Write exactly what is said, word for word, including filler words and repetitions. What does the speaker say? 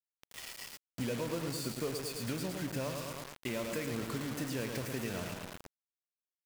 Il abandonne ce poste deux ans plus tard et intègre le comité directeur fédéral.